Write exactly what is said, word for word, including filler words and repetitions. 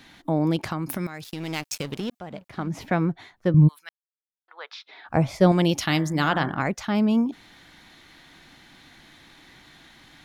only come from our human activity, but it comes from the movement, which are so many times not on our timing.